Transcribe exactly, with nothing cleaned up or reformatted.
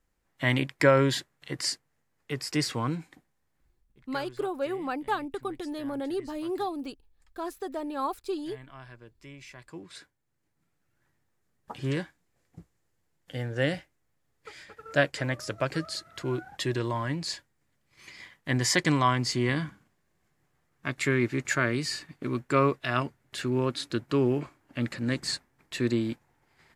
and it goes, it's it's this one. Microwave మంట అంటుకుంటుందేమోనని భయంగా ఉంది. కాస్త దాన్ని ఆఫ్ చెయ్యి. And I have a these shackles here and there that connects the buckets to to the lines, and the second lines here, actually if you trace, it will go out towards the door and connects to the